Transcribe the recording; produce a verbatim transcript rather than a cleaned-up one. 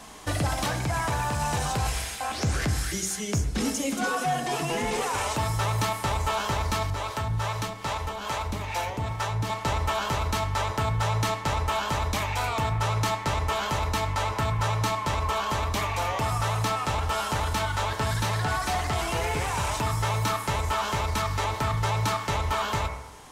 This is D J